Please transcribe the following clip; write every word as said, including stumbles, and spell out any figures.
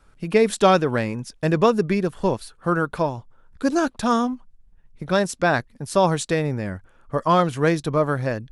He gave Star the reins, and above the beat of hoofs heard her call, "Good luck, Tom!" He glanced back and saw her standing there, her arms raised above her head,